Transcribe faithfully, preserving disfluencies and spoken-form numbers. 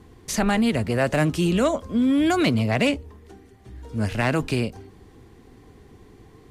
De esa manera queda tranquilo, no me negaré. No es raro que